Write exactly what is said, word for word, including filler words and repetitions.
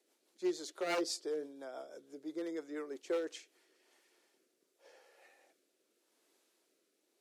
Jesus Christ in uh, the beginning of the early church,